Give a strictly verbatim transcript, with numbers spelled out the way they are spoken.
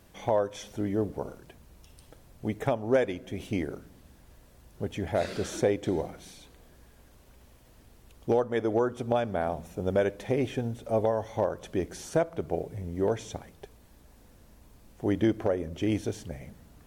hearts through your word. We come ready to hear what you have to say to us. Lord, may the words of my mouth and the meditations of our hearts be acceptable in your sight. For we do pray in Jesus' name.